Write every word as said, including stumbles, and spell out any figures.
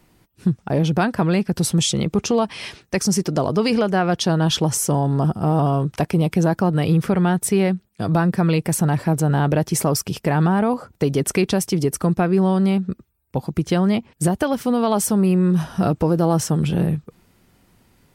Hm, a ja, že banka mlieka, to som ešte nepočula. Tak som si to dala do vyhľadávača, našla som uh, také nejaké základné informácie. Banka mlieka sa nachádza na bratislavských Kramároch, tej detskej časti v detskom pavilóne, pochopiteľne. Zatelefonovala som im, povedala som, že